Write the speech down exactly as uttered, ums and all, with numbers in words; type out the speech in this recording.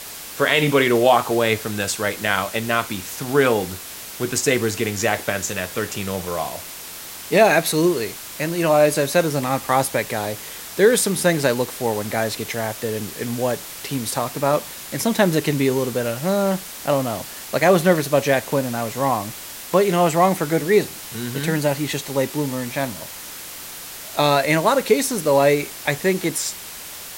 for anybody to walk away from this right now and not be thrilled with the Sabres getting Zach Benson at thirteen overall. Yeah, absolutely. And, you know, as I've said as a non-prospect guy, there are some things I look for when guys get drafted and, and what teams talk about. And sometimes it can be a little bit of, huh, I don't know. Like, I was nervous about Jack Quinn and I was wrong. But, you know, I was wrong for good reason. Mm-hmm. It turns out he's just a late bloomer in general. Uh, in a lot of cases, though, I, I think it's